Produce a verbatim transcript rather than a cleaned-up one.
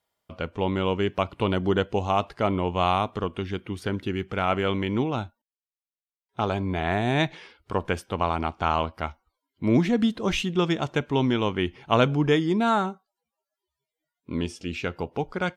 Teplomilovi, pak to nebude pohádka nová, protože tu jsem ti vyprávěl minule. Ale ne, protestovala Natálka. Může být o Šídlovi a Teplomilovi, ale bude jiná. Myslíš jako pokrač